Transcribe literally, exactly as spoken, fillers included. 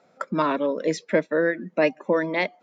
model is preferred by Cornet